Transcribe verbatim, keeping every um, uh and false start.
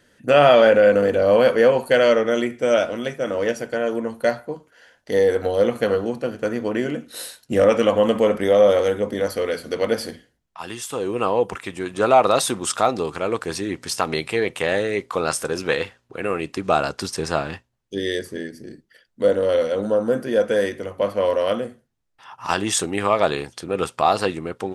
No, bueno, bueno, mira, voy a, voy a buscar ahora una lista, una lista no, voy a sacar algunos cascos que, de modelos que me gustan, que están disponibles, y ahora te los mando por el privado a ver qué opinas sobre eso, ¿te parece? Ah, listo, de una, oh, porque yo ya la verdad estoy buscando, claro que sí. Pues también que me quede con las tres b. Bueno, bonito y barato, usted sabe. Sí, sí, sí. Bueno, en un momento ya te, te los paso ahora, ¿vale? Ah, listo, mijo, hágale. Entonces me los pasa y yo me pongo